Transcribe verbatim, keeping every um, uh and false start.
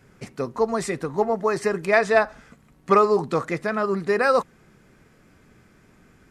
esto? ¿Cómo es esto? ¿Cómo puede ser que haya productos que están adulterados